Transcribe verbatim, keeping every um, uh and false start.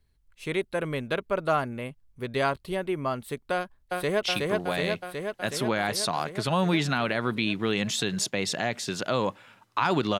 ਸ਼੍ਰੀ ਧਰਮੇਂਦਰ ਪ੍ਰਧਾਨ ਨੇ ਵਿਦਿਆਰਥੀਆਂ ਦੀ ਮਾਨਸਿਕਤਾ cheaper way. That's the way I saw it. Because the only reason I would ever be really interested in SpaceX is, oh, I would love